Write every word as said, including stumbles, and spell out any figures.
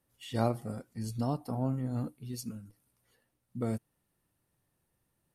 Java is not only an island, but